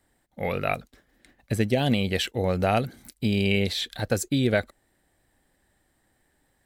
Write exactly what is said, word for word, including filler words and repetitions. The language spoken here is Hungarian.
oldal. Ez egy á négyes oldal, és hát az évek